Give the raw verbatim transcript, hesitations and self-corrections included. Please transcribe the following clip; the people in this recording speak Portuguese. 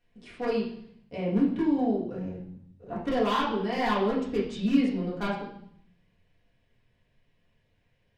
que foi é, muito é, atrelado, né, ao antipetismo, no caso